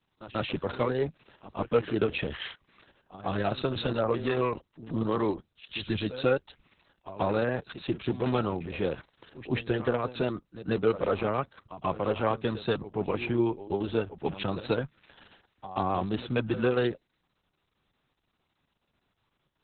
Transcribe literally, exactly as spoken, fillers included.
naši prchali a prchli do Čech. A já jsem se narodil v únoru čtyřicet, ale chci připomenout, že už tenkrát jsem nebyl Pražák a Pražákem se považuji pouze v občance a my jsme bydleli